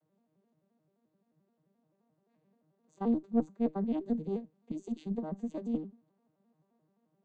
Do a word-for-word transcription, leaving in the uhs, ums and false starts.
Сайт Русская Победа две тысячи двадцать один.